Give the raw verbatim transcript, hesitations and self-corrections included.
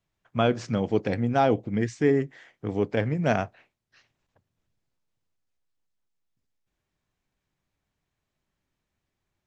Mas eu disse, não, eu vou terminar, eu comecei, eu vou terminar.